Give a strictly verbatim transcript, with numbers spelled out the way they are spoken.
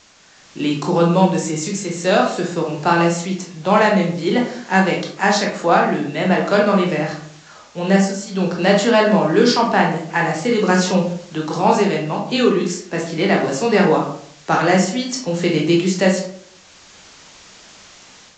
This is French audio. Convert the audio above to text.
Les couronnements de ses successeurs se feront par la suite dans la même ville, avec à chaque fois le même alcool dans les verres. On associe donc naturellement le champagne à la célébration de grands événements et au luxe parce qu'il est la boisson des rois. Par la suite, on fait des dégustations